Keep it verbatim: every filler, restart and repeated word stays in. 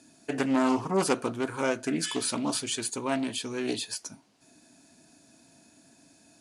Ядерная угроза подвергает риску само существование человечества.